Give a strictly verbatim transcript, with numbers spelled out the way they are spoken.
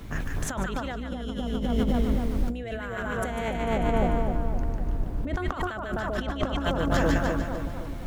สองอาทิตย์ที่แล้วมีเวลาแจ้งไม่ต้องกรอกตามเดิมค่ะพี่ต้องกรอกตามเดิมค่ะ